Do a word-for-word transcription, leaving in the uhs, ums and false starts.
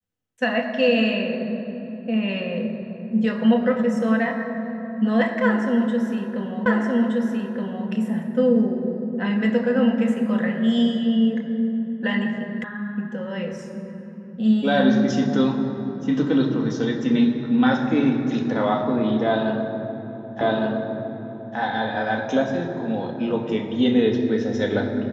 Sabes que eh, yo como profesora no descanso mucho, sí, como quizás tú. A mí me toca como que sí corregir, planificar y todo eso. Claro, es Y que siento, siento que los profesores tienen más que, que el trabajo de ir a, a, a- a dar clases, como lo que viene después de hacerlas.